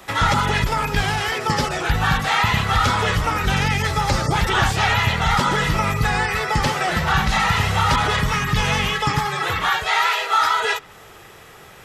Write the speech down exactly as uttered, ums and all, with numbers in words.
With my name on it. With my name on it. With my name on it. What do you say? With my name on it. With my name on it. With my name on it. With my name on it.